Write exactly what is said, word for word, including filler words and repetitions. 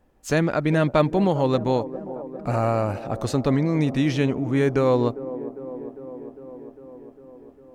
Chcem, aby nám Pán pomohol, lebo a, ako som to minulý týždeň uviedol,